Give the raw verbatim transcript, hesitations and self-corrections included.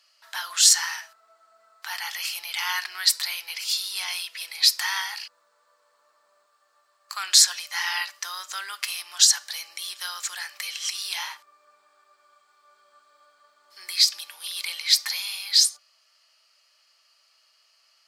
pausa para regenerar nuestra energía y bienestar, consolidar todo lo que hemos aprendido durante el día, disminuir el estrés